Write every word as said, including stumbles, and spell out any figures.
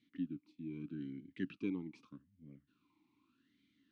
plie de petits euh, de capitaine en extra. Voilà.